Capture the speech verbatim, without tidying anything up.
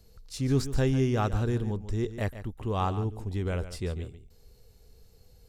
চিরস্থায়ী এই আঁধারের মধ্যে এক টুকরো আলো খুঁজে বেড়াচ্ছি আমি।